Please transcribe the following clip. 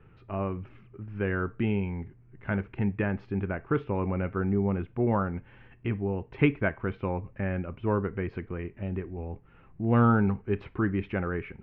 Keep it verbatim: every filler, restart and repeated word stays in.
of their being kind of condensed into that crystal, and whenever a new one is born, it will take that crystal and absorb it basically, and it will learn its previous generation.